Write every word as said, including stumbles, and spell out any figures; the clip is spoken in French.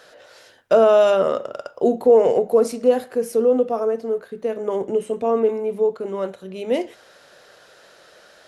Euh, ou qu'on on considère que selon nos paramètres, nos critères non- ne sont pas au même niveau que nous, entre guillemets,